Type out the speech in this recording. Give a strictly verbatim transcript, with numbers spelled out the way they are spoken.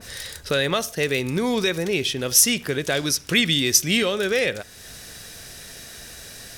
So I must have a new definition of secret I was previously unaware.